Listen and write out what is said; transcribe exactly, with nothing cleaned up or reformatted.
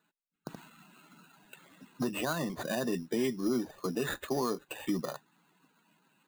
The Giants added Babe Ruth for this tour of Cuba.